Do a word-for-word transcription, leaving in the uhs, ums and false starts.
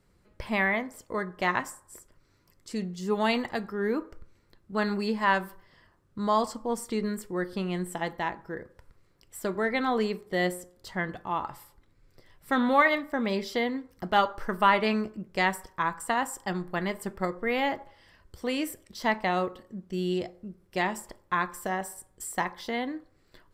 parents or guests to join a group when we have multiple students working inside that group. So we're going to leave this turned off. For more information about providing guest access and when it's appropriate, please check out the guest access section